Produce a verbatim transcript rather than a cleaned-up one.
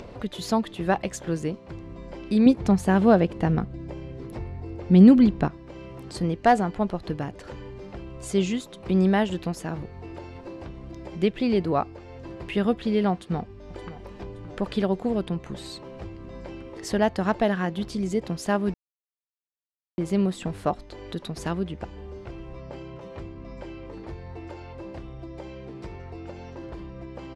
que tu sens que tu vas exploser, imite ton cerveau avec ta main. Mais n'oublie pas, ce n'est pas un point pour te battre. C'est juste une image de ton cerveau. Déplie les doigts, puis replie-les lentement pour qu'ils recouvrent ton pouce. Cela te rappellera d'utiliser ton cerveau du bas, les émotions fortes de ton cerveau du bas.